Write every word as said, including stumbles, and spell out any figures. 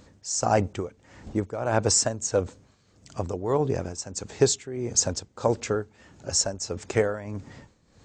side to it. You've got to have a sense of, of the world, you have a sense of history, a sense of culture, a sense of caring,